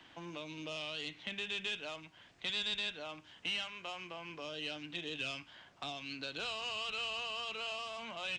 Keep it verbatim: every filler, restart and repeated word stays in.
bum bum ba hit it it um hit it it um yum bum bum ba yum did it um um da do do do